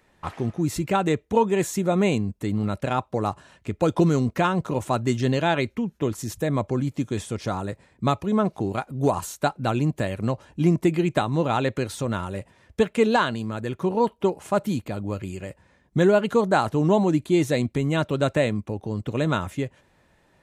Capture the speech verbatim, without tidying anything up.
con cui si cade progressivamente in una trappola che poi come un cancro fa degenerare tutto il sistema politico e sociale, ma prima ancora guasta dall'interno l'integrità morale personale, perché l'anima del corrotto fatica a guarire. Me lo ha ricordato un uomo di chiesa impegnato da tempo contro le mafie,